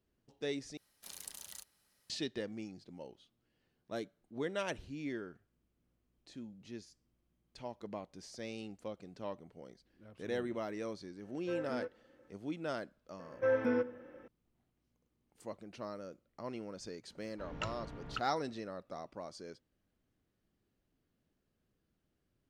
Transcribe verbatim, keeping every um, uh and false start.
they see shit that means the most. Like, we're not here to just talk about the same fucking talking points Absolutely. that everybody else is. If we not, if we not um, fucking trying to, I don't even want to say expand our minds, but challenging our thought process.